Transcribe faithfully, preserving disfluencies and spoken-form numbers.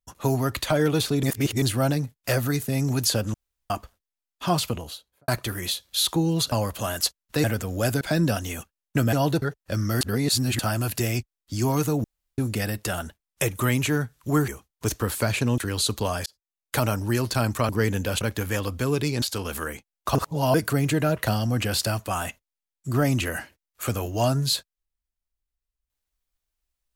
who work tirelessly to keep things running, everything would suddenly stop. Hospitals, factories, schools, power plants, they matter the weather depend on you. No matter all the emergencies in the time of day, you're the one who get it done. At Grainger, we're you with professional drill supplies. Count on real-time pro-grade industrial availability and delivery. Call at Grainger dot com or just stop by. Grainger, for the ones